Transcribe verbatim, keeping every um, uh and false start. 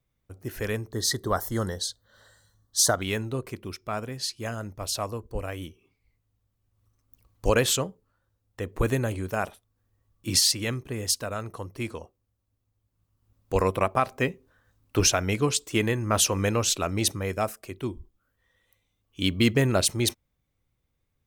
diferentes situaciones, sabiendo que tus padres ya han pasado por ahí. Por eso, te pueden ayudar y siempre estarán contigo. Por otra parte, tus amigos tienen más o menos la misma edad que tú y viven las mismas